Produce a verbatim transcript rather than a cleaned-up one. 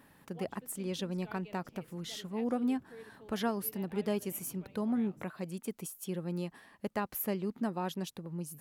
методы отслеживания контактов высшего уровня. Пожалуйста, наблюдайте за симптомами, проходите тестирование. Это абсолютно важно, чтобы мы сделали.